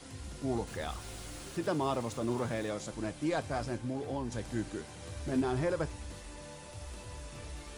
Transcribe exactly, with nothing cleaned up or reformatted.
kulkea. Sitä mä arvostan urheilijoissa, kun ne tietää sen, että mulla on se kyky. Mennään helvet...